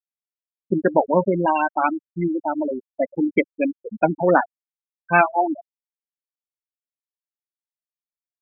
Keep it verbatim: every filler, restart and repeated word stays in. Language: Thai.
คุณจะบอกว่าเวลาตามคิวตามอะไรแต่คุณเก็บเงินผมตั้งเท่าไหร่ค่าห้อง